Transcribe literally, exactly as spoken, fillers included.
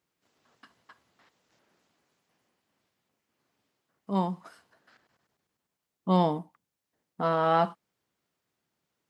어. 어. 아.